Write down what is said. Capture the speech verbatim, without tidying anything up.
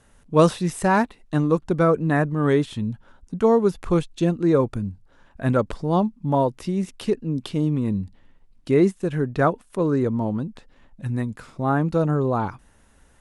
While she sat and looked about in admiration, the door was pushed gently open, and a plump Maltese kitten came in, gazed at her doubtfully a moment, and then climbed on her lap.